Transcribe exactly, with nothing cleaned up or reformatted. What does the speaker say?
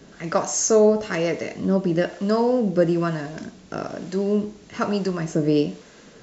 I got so tired that nobody nobody wanna uh do help me do my survey